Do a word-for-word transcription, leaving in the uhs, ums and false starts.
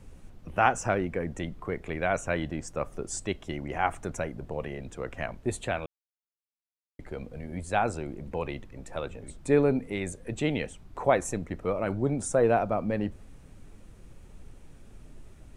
That's how you go deep quickly. That's how you do stuff that's sticky. We have to take the body into account. This channel is an Uzazu embodied intelligence. Dylan is a genius, quite simply put, and I wouldn't say that about many